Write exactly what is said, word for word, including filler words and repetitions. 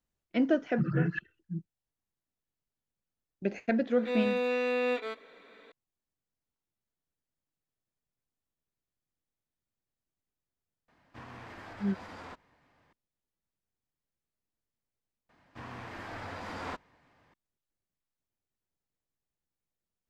انت تحب تروح بتحب تروح فين؟ مم.